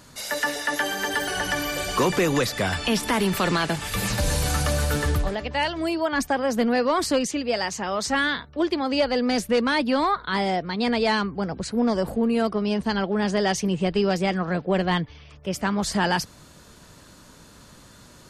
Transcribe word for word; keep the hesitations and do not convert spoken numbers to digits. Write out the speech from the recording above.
COPE Huesca. Estar informado. Hola, ¿qué tal? Muy buenas tardes de nuevo. Soy Silvia Lasaosa. Último día del mes de mayo. Eh, mañana ya, bueno, pues uno de junio comienzan algunas de las iniciativas. Ya nos recuerdan que estamos a las